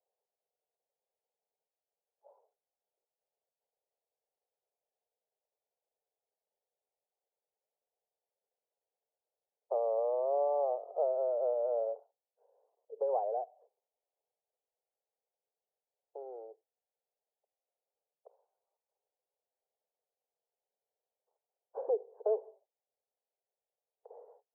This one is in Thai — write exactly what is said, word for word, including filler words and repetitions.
อ๋อเออเออเออเออไม่ไหวละอืมเฮ้ยเฮ้ย